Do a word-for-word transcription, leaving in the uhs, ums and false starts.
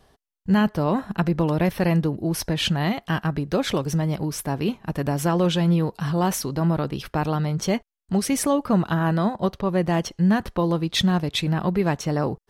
Na to, aby bolo referendum úspešné a aby došlo k zmene ústavy, a teda založeniu hlasu domorodých v parlamente, musí slovkom áno odpovedať nadpolovičná väčšina obyvateľov.